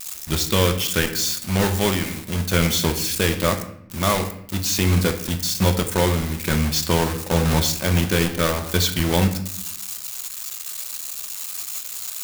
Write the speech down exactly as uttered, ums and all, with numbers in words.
The storage takes more volume in terms of data. Now it seems that it's not a problem, we can store almost any data as we want.